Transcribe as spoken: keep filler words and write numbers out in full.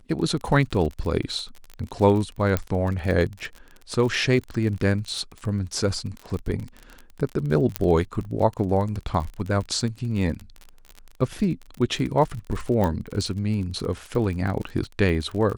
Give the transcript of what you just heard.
It was a quaint old place, enclosed by a thorn hedge, so shapely and dense from incessant clipping that the mill boy could walk along the top without sinking in, a feat which he often performed as a means of filling out his day's work.